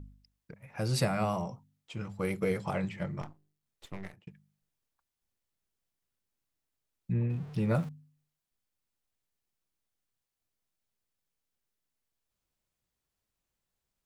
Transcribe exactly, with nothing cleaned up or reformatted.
对，还是想要就是回归华人圈吧，这种感觉。嗯，你呢？